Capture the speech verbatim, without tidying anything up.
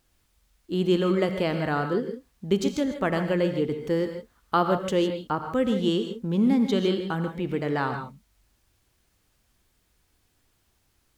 இதிலுள்ள கேமராவில் டிஜிட்டல் படங்களை எடுத்து அவற்றை அப்படியே மின்னஞ்சலில் அனுப்பிவிடலாம்.